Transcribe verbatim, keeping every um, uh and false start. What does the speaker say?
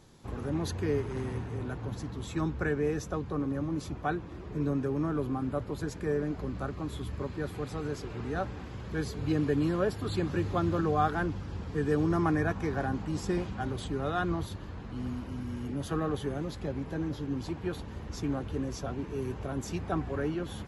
Recordemos que eh, la Constitución prevé esta autonomía municipal en donde uno de los mandatos es que deben contar con sus propias fuerzas de seguridad. Entonces, bienvenido esto, siempre y cuando lo hagan eh, de una manera que garantice a los ciudadanos y, y no solo a los ciudadanos que habitan en sus municipios, sino a quienes eh, transitan por ellos.